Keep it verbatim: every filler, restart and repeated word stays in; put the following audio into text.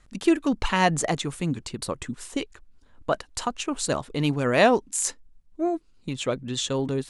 The cuticle pads at your fingertips are too thick, but touch yourself anywhere else. Well, he shrugged his shoulders.